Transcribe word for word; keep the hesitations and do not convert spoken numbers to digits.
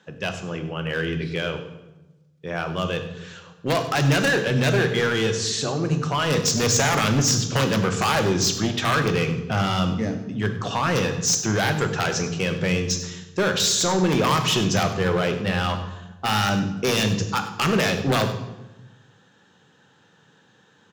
definitely one area to go. Yeah, I love it. Well, another another area so many clients miss out on, this is point number five, is retargeting. Um, yeah. Your clients through advertising campaigns. There are so many options out there right now. Um, and I, I'm gonna, well,